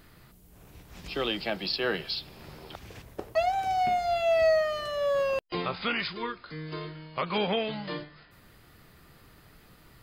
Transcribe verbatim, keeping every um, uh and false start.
Surely you can't be serious. I finish work, I go home,